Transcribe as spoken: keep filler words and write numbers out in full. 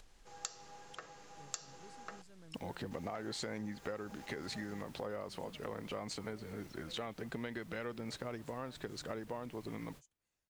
Okay, but now you're saying he's better because he's in the playoffs while Jalen Johnson isn't. Is, is Jonathan Kuminga better than Scottie Barnes because Scottie Barnes wasn't in the